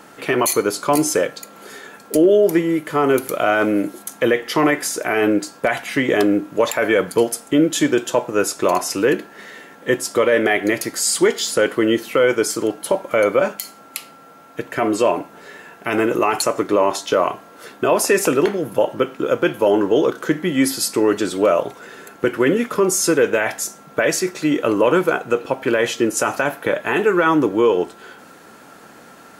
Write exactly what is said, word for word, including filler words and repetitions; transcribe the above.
came up with this concept. All the kind of um, electronics and battery and what have you are built into the top of this glass lid. It's got a magnetic switch, so that when you throw this little top over, it comes on, and then it lights up the glass jar. Now obviously it's a little bit, a bit vulnerable. It could be used for storage as well, but when you consider that basically a lot of the population in South Africa and around the world